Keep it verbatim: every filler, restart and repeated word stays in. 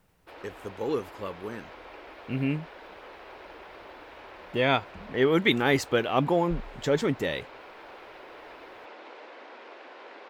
if the Bullet Club win. Mm-hmm. Yeah, it would be nice, but I'm going Judgment Day.